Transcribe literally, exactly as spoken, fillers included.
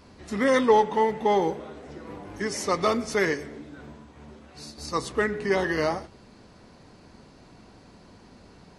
इतने लोगों को इस सदन से सस्पेंड किया गया।